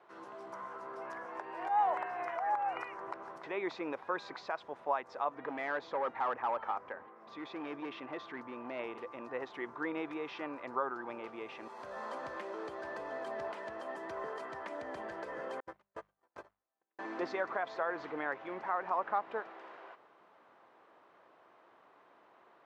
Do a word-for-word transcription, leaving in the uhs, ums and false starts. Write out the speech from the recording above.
Today you're seeing the first successful flights of the Gamera solar-powered helicopter. So you're seeing aviation history being made in the history of green aviation and rotary wing aviation. This aircraft started as a Gamera human-powered helicopter.